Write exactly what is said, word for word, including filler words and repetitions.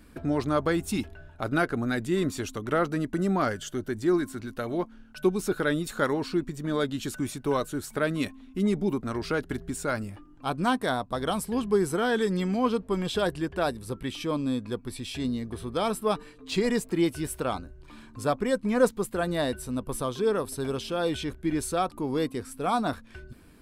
можно обойти. Однако мы надеемся, что граждане понимают, что это делается для того, чтобы сохранить хорошую эпидемиологическую ситуацию в стране и не будут нарушать предписания. Однако погранслужба Израиля не может помешать летать в запрещенные для посещения государства через третьи страны. Запрет не распространяется на пассажиров, совершающих пересадку в этих странах,